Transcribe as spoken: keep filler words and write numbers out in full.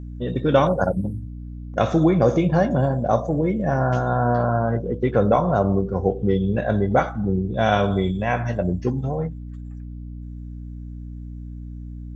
Thì cứ đoán là ở Phú Quý nổi tiếng thế mà ở Phú Quý à, chỉ cần đoán là mình thuộc miền à, miền Bắc miền à, miền Nam hay là miền Trung thôi.